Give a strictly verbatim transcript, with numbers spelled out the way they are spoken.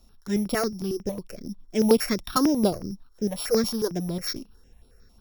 undoubtedly broken, and which had come alone from the sources of emotion.